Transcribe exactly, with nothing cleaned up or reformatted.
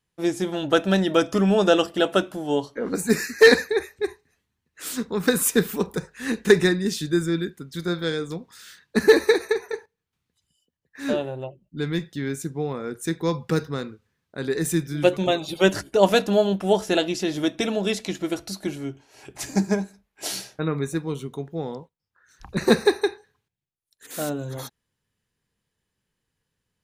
Mais c'est bon, Batman il bat tout le monde alors qu'il a pas de pouvoir. Ah bah, c'est- En fait, c'est faux. T'as t'as gagné, je suis désolé, t'as tout à fait raison. Ah là là. Le mec, euh, c'est bon, euh, tu sais quoi, Batman. Allez, essaie de jouer. Batman, je vais être. En fait, moi, mon pouvoir, c'est la richesse. Je vais être tellement riche que je peux faire tout ce que je veux. Ah non, mais c'est bon, je comprends, hein. Ah là là.